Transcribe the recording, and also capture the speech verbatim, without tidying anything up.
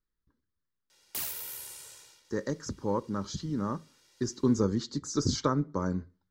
Der Export nach China ist unser wichtigstes Standbein.